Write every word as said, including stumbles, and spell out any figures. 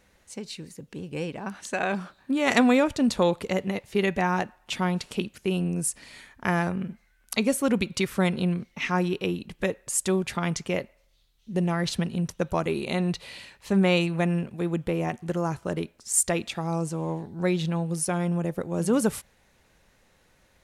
said she was a big eater. So yeah, and we often talk at NetFit about trying to keep things, um, I guess, a little bit different in how you eat, but still trying to get the nourishment into the body. And for me, when we would be at Little Athletic state trials or regional zone, whatever it was, it was a